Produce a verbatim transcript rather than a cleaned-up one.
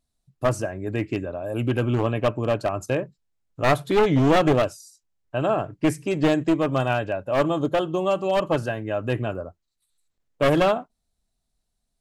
फंस जाएंगे। देखिए जरा, एलबीडब्ल्यू होने का पूरा चांस है। राष्ट्रीय युवा दिवस है ना, किसकी जयंती पर मनाया जाता है? और मैं विकल्प दूंगा तो और फंस जाएंगे आप, देखना जरा। पहला